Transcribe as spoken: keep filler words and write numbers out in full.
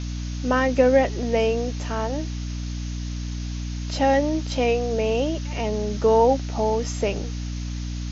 Margaret Leng Tan, Chen Cheng Mei and Goh Poh Seng.